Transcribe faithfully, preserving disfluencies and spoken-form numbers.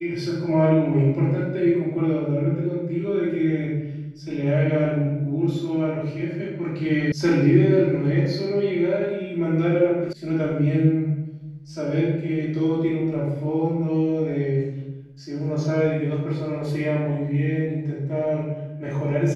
Eso es como algo muy importante y concuerdo totalmente contigo de que se le haga algún curso a los jefes porque ser líder no es solo llegar y mandar a las personas, sino también saber que todo tiene un trasfondo de si uno sabe de que dos personas no se llevan muy bien, intentar mejorar